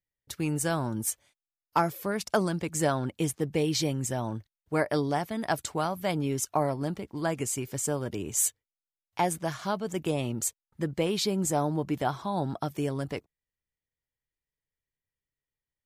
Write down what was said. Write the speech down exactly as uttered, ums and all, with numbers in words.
between zones. Our first Olympic zone is the Beijing zone, where eleven of twelve venues are Olympic legacy facilities. As the hub of the Games, the Beijing zone will be the home of the Olympic